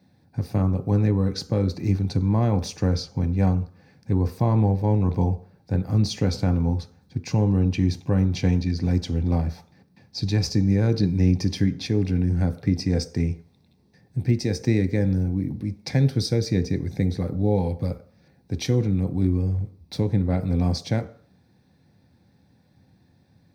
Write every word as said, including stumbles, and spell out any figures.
have found that when they were exposed even to mild stress when young, they were far more vulnerable than unstressed animals to trauma-induced brain changes later in life, suggesting the urgent need to treat children who have P T S D. And P T S D, again, uh, we, we tend to associate it with things like war, but the children that we were talking about in the last chapter